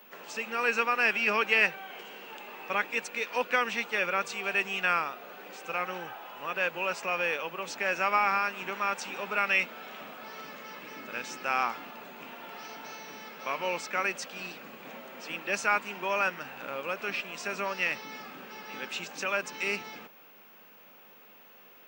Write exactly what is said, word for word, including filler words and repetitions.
V signalizované výhodě prakticky okamžitě vrací vedení na stranu Mladé Boleslavi. Obrovské zaváhání domácí obrany trestá Pavol Skalický svým desátým gólem v letošní sezóně. Nejlepší střelec i